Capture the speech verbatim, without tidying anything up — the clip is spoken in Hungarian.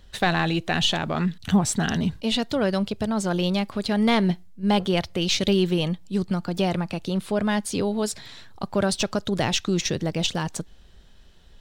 felállításában használni. És hát tulajdonképpen az a lényeg, hogyha nem megértés révén jutnak a gyermekek információhoz, akkor az csak a tudás külsődleges látszat.